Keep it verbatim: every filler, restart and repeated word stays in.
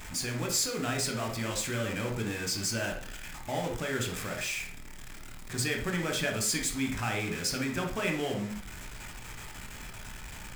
So what's so nice about the Australian Open is, is that all the players are fresh. Because they pretty much have a six-week hiatus. I mean, they'll play little